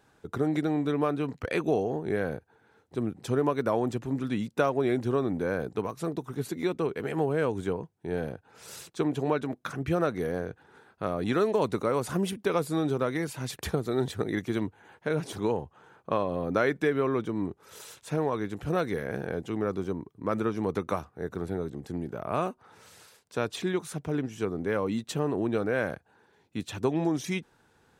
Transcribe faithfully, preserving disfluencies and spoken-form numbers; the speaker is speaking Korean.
그런 기능들만 좀 빼고 예. 좀 저렴하게 나온 제품들도 있다고 얘기 들었는데 또 막상 또 그렇게 쓰기가 또 애매모호해요, 그죠? 예, 좀 정말 좀 간편하게 아, 이런 거 어떨까요? 삼십 대가 쓰는 전화기, 사십 대가 쓰는 전화기 이렇게 좀 해가지고 어, 나이대별로 좀 사용하기 좀 편하게 조금이라도 좀 만들어주면 어떨까? 예, 그런 생각이 좀 듭니다. 자, 칠육사팔 님 주셨는데요. 이천오 년에 이 자동문 스위치